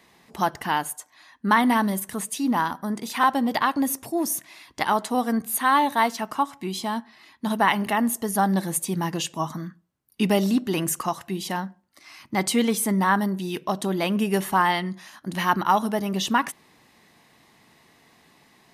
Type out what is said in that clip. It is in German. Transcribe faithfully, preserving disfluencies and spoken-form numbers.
Podcast. Mein Name ist Christina und ich habe mit Agnes Prus, der Autorin zahlreicher Kochbücher, noch über ein ganz besonderes Thema gesprochen. Über Lieblingskochbücher. Natürlich sind Namen wie Otto Lengi gefallen und wir haben auch über den Geschmack